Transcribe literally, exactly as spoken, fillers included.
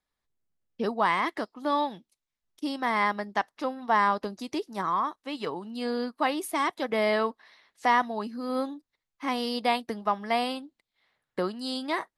Hiệu quả cực luôn. Khi mà mình tập trung vào từng chi tiết nhỏ, ví dụ như khuấy sáp cho đều, pha mùi hương hay đan từng vòng len, tự nhiên á